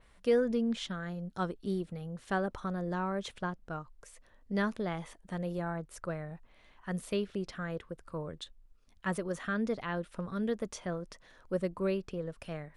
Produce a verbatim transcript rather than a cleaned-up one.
gilding shine of evening fell upon a large flat box, not less than a yard square, and safely tied with cord, as it was handed out from under the tilt with a great deal of care.